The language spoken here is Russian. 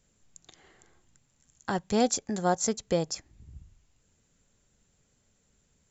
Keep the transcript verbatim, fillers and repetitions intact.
опять двадцать пять